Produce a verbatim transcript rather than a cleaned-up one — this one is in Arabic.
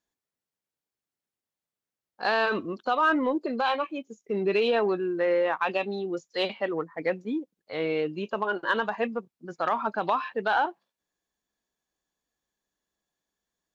آم، طبعا ممكن بقى ناحية اسكندرية والعجمي والساحل والحاجات دي. آه، دي طبعا أنا بحب بصراحة كبحر بقى.